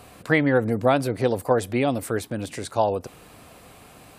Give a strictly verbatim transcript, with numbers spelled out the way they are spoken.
Premier of New Brunswick, he'll of course be on the First Minister's call with the